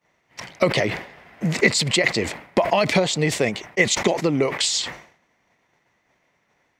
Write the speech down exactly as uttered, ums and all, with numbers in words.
Okay, it's subjective, but I personally think it's got the looks